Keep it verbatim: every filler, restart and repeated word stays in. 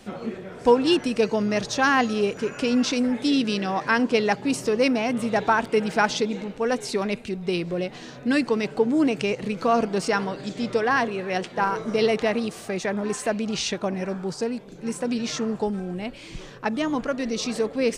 Politiche commerciali che, che incentivino anche l'acquisto dei mezzi da parte di fasce di popolazione più debole. Noi come comune, che ricordo siamo i titolari in realtà delle tariffe, cioè non le stabilisce Conero Bus, le stabilisce un comune, abbiamo proprio deciso questo.